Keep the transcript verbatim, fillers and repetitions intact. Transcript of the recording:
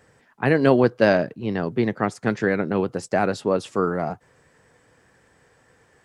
I don't know what the, you know, being across the country, I don't know what the status was for uh,